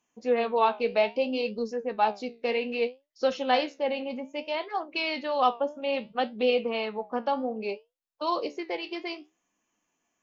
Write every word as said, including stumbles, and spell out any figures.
जो है वो आके बैठेंगे, एक दूसरे से बातचीत करेंगे, सोशलाइज करेंगे, जिससे क्या है ना उनके जो आपस में मतभेद है वो खत्म होंगे। तो इसी तरीके से